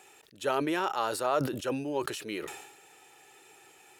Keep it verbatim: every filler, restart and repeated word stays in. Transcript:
جامعہ ازاد جموں و کشمیر